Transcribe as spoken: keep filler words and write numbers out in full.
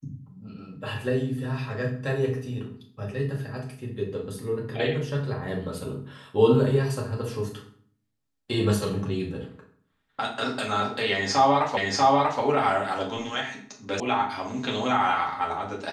م- هتلاقي فيها حاجات تانية كتير، وهتلاقي تفريعات كتير جدا. بس لو اتكلمنا ايوه. بشكل عام مثلا، وقلنا ايه احسن هدف شفته، ايه مثلا ممكن يجي في بالك؟ انا أنا يعني صعب اعرف، يعني صعب اعرف اقول على على جون واحد، بس اقول ع- ممكن اقول على على عدد